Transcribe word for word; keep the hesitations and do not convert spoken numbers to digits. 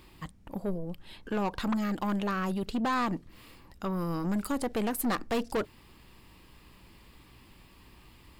โอ้โหหลอกทำงานออนไลน์อยู่ที่บ้านเออมันก็จะเป็นลักษณะไปกด